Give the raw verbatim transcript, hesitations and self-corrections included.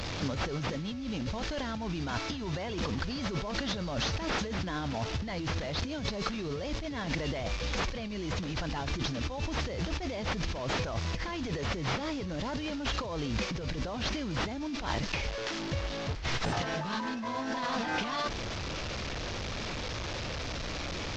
se u zanimljivim fotoramovima i u velikom kvizu pokažemo šta sve znamo. Najuspešnije očekuju lepe nagrade. Spremili smo i fantastične popuste do pedeset posto. Hajde da se zajedno radujemo školi. Dobrodošli u Zemun Park.